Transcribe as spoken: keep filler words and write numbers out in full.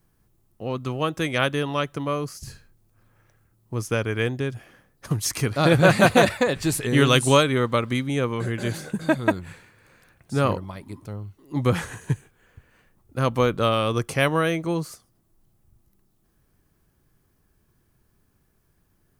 Well, the one thing I didn't like the most was that it ended. I'm just kidding. Uh, it just ends. You're like, what? You're about to beat me up over here, just no. A mic get thrown. But no, but uh, the camera angles.